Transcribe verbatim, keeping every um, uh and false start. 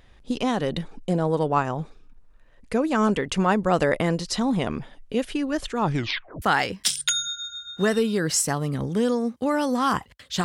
He added in a little while, "Go yonder to my brother and tell him, if he withdraw his Shopify." Whether you're selling a little or a lot,